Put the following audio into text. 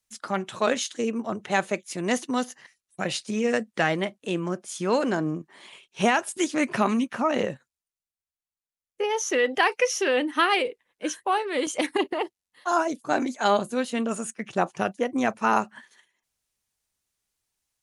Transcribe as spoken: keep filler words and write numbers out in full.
Kontrollstreben und Perfektionismus. Verstehe deine Emotionen. Herzlich willkommen, Nicole. Sehr schön, Dankeschön. Hi, ich freue mich. Ah, ich freue mich auch. So schön, dass es geklappt hat. Wir hatten ja ein paar